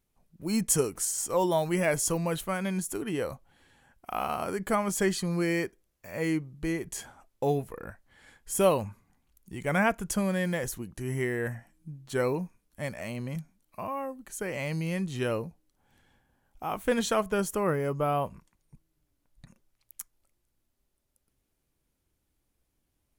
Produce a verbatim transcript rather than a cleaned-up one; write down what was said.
we took so long. We had so much fun in the studio. Uh, the conversation went a bit over. So you're going to have to tune in next week to hear Joe and Amy, or we could say Amy and Joe, uh, finish off their story about